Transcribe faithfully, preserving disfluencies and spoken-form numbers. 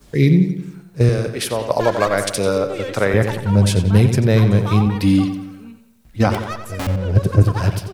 in uh, is wel de allerbelangrijkste traject om mensen mee te nemen in die, ja, uh, het, het, het